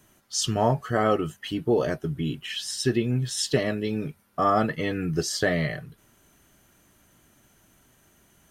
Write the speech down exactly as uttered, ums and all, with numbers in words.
Small crowd of people at the beach, sitting, standing on in the sand.